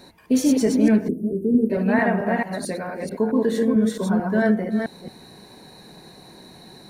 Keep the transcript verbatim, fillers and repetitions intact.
Esimesed minutid või tunnid on määrava tähtsusega, et koguda sündmuskohal tõendeid